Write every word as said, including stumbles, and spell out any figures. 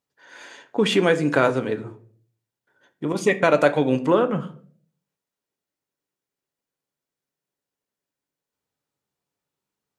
Curtir mais em casa mesmo. E você, cara, tá com algum plano?